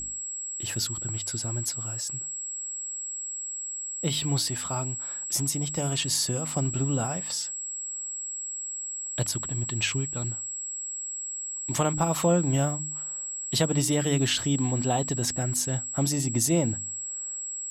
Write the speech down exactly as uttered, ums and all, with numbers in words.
Ich versuchte mich zusammenzureißen. Ich muss Sie fragen, sind Sie nicht der Regisseur von Blue Lives? Er zuckte mit den Schultern. Von ein paar Folgen, ja. Ich habe die Serie geschrieben und leite das Ganze. Haben Sie sie gesehen?